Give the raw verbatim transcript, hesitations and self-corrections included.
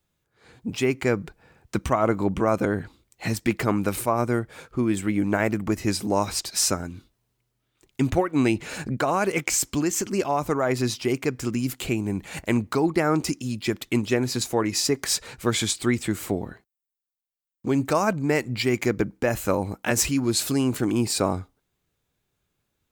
Jacob, the prodigal brother, has become the father who is reunited with his lost son. Importantly, God explicitly authorizes Jacob to leave Canaan and go down to Egypt in Genesis forty-six, verses three through four. When God met Jacob at Bethel as he was fleeing from Esau,